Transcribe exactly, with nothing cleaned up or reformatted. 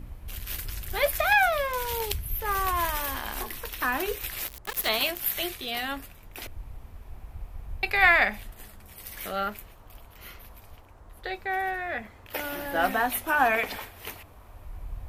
What's that? Uh, hi. That's nice. Thank you. Sticker. Cool. Sticker. Uh, the best part.